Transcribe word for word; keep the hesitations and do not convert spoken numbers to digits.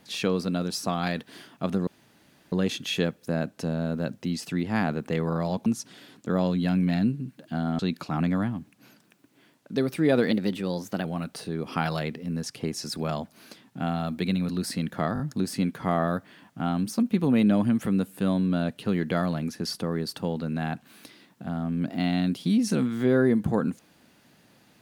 shows another side of the relationship that uh, that these three had, that they were all they're all young men uh, actually clowning around. There were three other individuals that I wanted to highlight in this case as well, uh, beginning with Lucien Carr. Lucien Carr, um, some people may know him from the film uh, Kill Your Darlings. His story is told in that. Um, and he's a very important